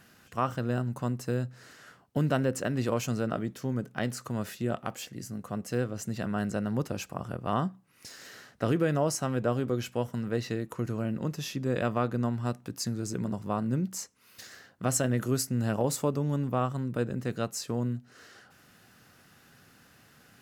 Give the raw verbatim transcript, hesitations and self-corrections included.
Sprache lernen konnte und dann letztendlich auch schon sein Abitur mit eins Komma vier abschließen konnte, was nicht einmal in seiner Muttersprache war. Darüber hinaus haben wir darüber gesprochen, welche kulturellen Unterschiede er wahrgenommen hat bzw. immer noch wahrnimmt, was seine größten Herausforderungen waren bei der Integration